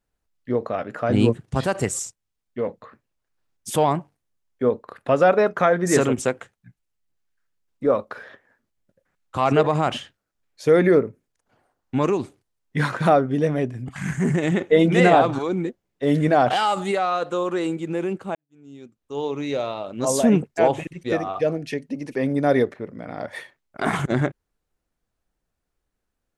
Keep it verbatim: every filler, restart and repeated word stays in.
Yok abi, kalbi Neyi? olmamış. Patates, Yok. soğan, Yok. Pazarda hep kalbi diye sat. sarımsak, Yok. Sö- karnabahar, Söylüyorum. marul. Yok abi, bilemedin. Ne Enginar. ya bu ne? Ay Enginar. abi ya, doğru, enginlerin kalbini yiyorduk. Doğru ya. Nasıl Vallahi unut? enginar Of dedik dedik, ya. canım çekti, gidip enginar yapıyorum ben abi.